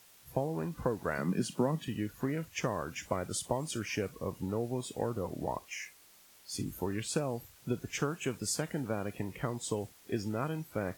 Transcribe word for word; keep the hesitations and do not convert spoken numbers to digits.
Following program is brought to you free of charge by the sponsorship of Novus Ordo Watch. See for yourself that the Church of the Second Vatican Council is not in fact